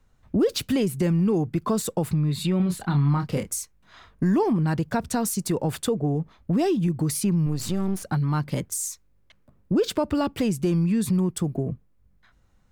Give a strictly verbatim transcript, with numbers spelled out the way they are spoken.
which place them know because of museums and markets. Lome na the capital city of Togo, where you go see museums and markets. Which popular place them use know Togo?